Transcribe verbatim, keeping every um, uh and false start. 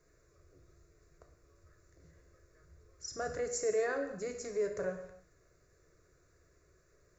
смотреть сериал дети ветра